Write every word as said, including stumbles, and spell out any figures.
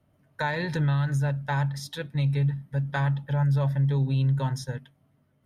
Kyle demands that Pat strip naked, but Pat runs off into a Ween concert.